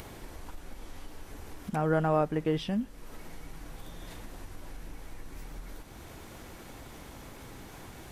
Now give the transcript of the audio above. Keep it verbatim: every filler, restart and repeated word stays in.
Now run our application.